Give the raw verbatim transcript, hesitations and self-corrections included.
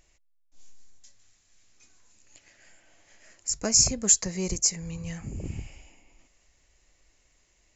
спасибо что верите в меня